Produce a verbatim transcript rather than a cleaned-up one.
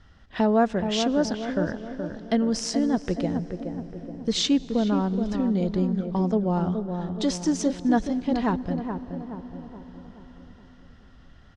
However, she wasn't hurt, and was soon up again. The sheep went on with her knitting all the while, just as if nothing had happened.